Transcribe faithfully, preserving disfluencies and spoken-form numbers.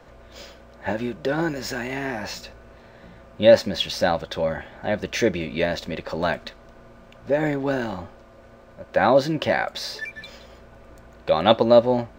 "Have you done as I asked?" "Yes, Mister Salvatore. I have the tribute you asked me to collect." "Very well." A thousand caps. Gone up a level,